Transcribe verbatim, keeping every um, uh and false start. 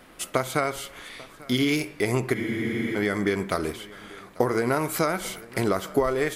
tasas y en medioambientales. Ordenanzas en las cuales